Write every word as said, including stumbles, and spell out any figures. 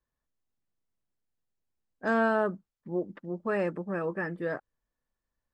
呃，不不会不会，我感觉。